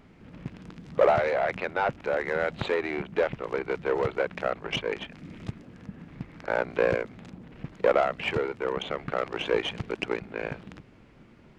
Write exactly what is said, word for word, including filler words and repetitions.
But I, I cannot I cannot say to you definitely that there was that conversation. And uh, yet I'm sure that there was some conversation between uh,